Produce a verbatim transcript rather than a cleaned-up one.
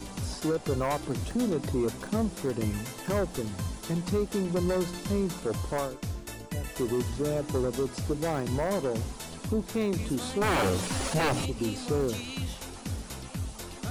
slip an opportunity of comforting, helping, and taking the most painful part. After the example of its divine model, who came to serve, not to be served.